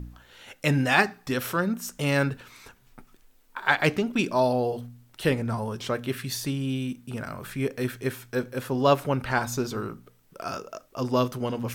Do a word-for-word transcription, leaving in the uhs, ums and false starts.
And that difference, and I, I think we all can acknowledge, like if you see, you know, if you if if if, if a loved one passes or a, a loved one of a